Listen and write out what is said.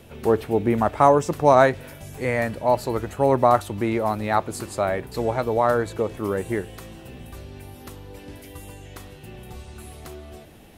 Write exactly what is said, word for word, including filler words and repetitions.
which will be my power supply, and also the controller box will be on the opposite side. So we'll have the wires go through right here.